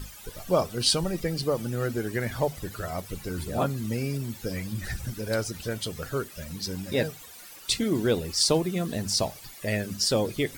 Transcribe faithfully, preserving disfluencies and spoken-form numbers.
Well, there's so many things about manure that are going to help the crop, but there's yep. one main thing that has the potential to hurt things. And yeah, and two really, sodium and salt. And so here,